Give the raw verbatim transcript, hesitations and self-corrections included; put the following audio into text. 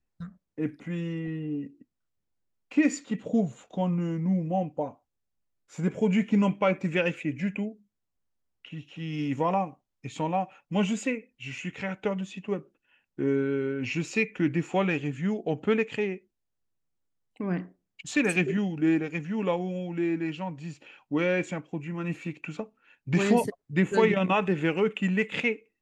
Et puis, qu'est-ce qui prouve qu'on ne nous ment pas? C'est des produits qui n'ont pas été vérifiés du tout, qui, qui, voilà, ils sont là. Moi, je sais, je suis créateur de site web. Euh, je sais que des fois, les reviews, on peut les créer. Ouais. Tu sais, les C'est- reviews, les, les reviews là où les, les gens disent, ouais, c'est un produit magnifique, tout ça. Des Ouais, fois, c'est des fois, il y en a des véreux qui les créent.